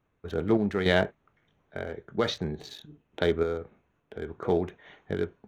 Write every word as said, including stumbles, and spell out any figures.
was a laundry at uh, Weston's, they were they were called. They had a